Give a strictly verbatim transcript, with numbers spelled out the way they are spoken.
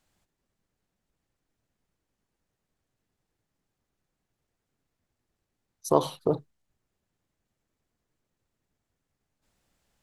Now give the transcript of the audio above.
صح صح.